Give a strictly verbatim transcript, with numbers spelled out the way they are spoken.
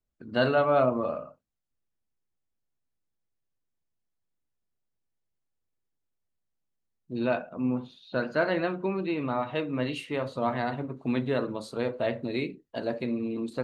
ده اللي بقى, بقى لا، مسلسلات أجنبي كوميدي ما بحب، ماليش فيها بصراحة. يعني أنا أحب الكوميديا المصرية بتاعتنا دي، لكن